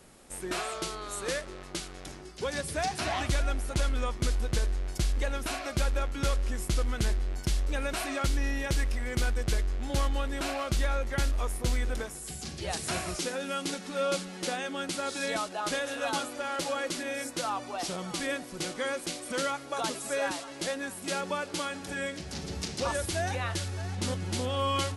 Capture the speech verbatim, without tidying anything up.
See, see? What you say? The girl them say them love me to death. Girl them say they got a blood kiss to me neck. Girl them see me and the king of the deck. More money, more girl, grand hustle, we the best. Yes. Shell down the club, diamonds are bling. Tell them a star boy thing. Champagne for the girls, the rock back to Spain. And it's a bad man thing. What you say? More